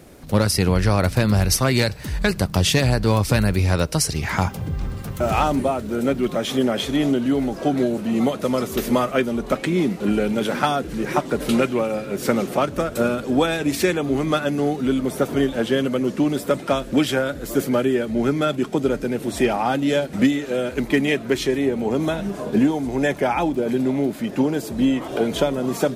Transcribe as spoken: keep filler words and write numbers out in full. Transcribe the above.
مراسل وجوهرة فهم ماهر صاير التقى الشاهد ووافانا بهذا التصريح. عام بعد ندوة عشرين عشرين اليوم نقوموا بمؤتمر استثمار أيضا للتقييم النجاحات اللي حققت في الندوة السنة الفارطة، ورسالة مهمة أنه للمستثمرين الأجانب أنه تونس تبقى وجهة استثمارية مهمة بقدرة تنافسية عالية بإمكانيات بشرية مهمة. اليوم هناك عودة للنمو في تونس بإن شاء الله نسب